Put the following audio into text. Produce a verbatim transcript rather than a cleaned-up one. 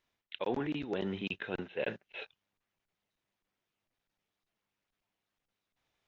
Only when he consents.